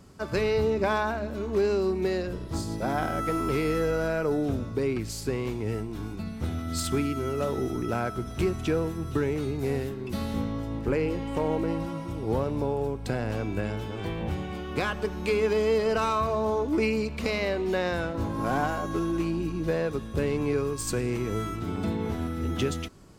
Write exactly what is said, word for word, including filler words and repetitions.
I think I will miss, I can hear that old bass singing, sweet and low like a gift you're bringing. Play it for me one more time now. Got to give it all we can now. I believe everything you're saying, and just